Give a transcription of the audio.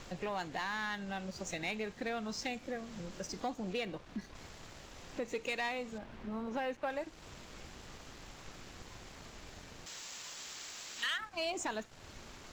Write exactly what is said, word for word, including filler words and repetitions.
Jean-Claude Van Damme, Arnold Schwarzenegger, creo, no sé, creo, me estoy confundiendo. Pensé que era esa, ¿no sabes cuál es? Ah, esa, la